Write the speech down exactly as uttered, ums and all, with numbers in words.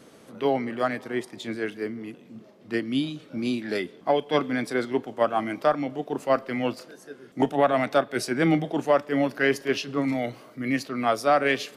două milioane trei sute cincizeci de mii de mii, mii lei. Autor, bineînțeles, grupul parlamentar. Mă bucur foarte mult, grupul parlamentar P S D, mă bucur foarte mult că este și domnul ministru Nazare și